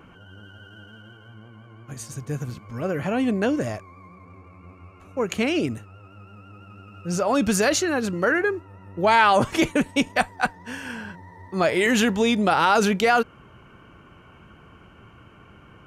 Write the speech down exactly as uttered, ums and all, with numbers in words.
Like, since the death of his brother. How do I even know that? Poor Cain. This is the only possession? I just murdered him? Wow, look at me. My ears are bleeding, my eyes are gouged.